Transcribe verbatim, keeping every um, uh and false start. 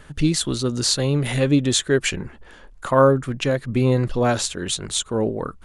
The piece was of the same heavy description, carved with Jacobean pilasters and scrollwork.